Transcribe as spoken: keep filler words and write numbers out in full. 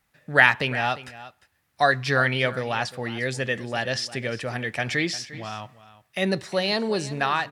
wrapping, wrapping up, up our journey over the last four years that had led us to go to one hundred countries. Wow. And the plan was not